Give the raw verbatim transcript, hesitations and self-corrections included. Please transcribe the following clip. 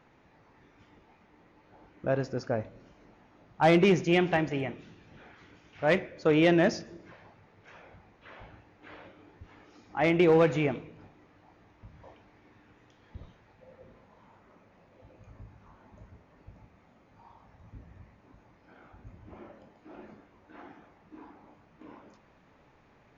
Where is this guy? I N D is G M times E N, right? So E N is I N D over G M.